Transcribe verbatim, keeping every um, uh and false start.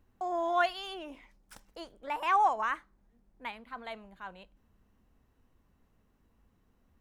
โอ้ยอีกแล้วเหรอวะไหนมึงทำอะไรมึงคราวนี้